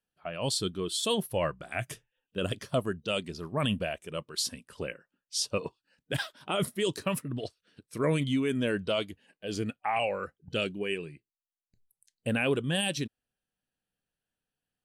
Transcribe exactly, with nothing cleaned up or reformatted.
I also go so far back that I covered Doug as a running back at Upper Saint Clair. So I feel comfortable throwing you in there, Doug, as an our Doug Whaley. And I would imagine